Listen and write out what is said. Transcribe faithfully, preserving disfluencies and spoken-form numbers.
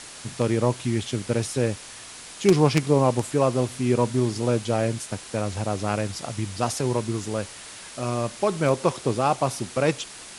ktorý roky ešte v drese či už Washington alebo Philadelphia robil zle Giants, tak teraz hrá za Rams, aby zase urobil zle. Uh, poďme od tohto zápasu preč.